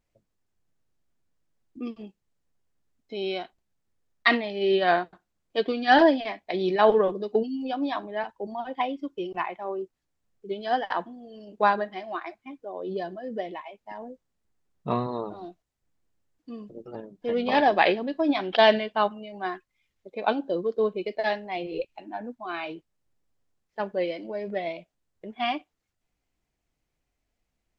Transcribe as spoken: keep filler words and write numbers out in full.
Ừm, thì à, anh này thì à, theo tôi nhớ thôi nha, tại vì lâu rồi tôi cũng giống như ông vậy đó, cũng mới thấy xuất hiện lại thôi. Thì tôi nhớ là ổng qua bên hải ngoại hát rồi giờ mới về lại sao ấy. Ờ, Ờ. Ừ. cũng là Theo hải tôi nhớ ngoại. là vậy, không biết có nhầm tên hay không, nhưng mà theo ấn tượng của tôi thì cái tên này thì ảnh ở nước ngoài, xong rồi ảnh quay về ảnh hát.